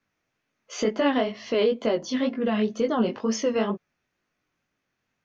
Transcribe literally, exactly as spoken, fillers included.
Cet arrêt fait état d'irrégularités dans les procès-verbaux.